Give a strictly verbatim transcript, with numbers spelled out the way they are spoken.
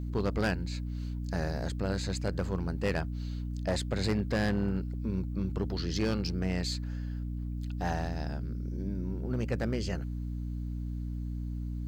Podaplans, eh, el Pla de l'Estat de Formentera, es presenten mm, proposicions més eh, una miqueta més generals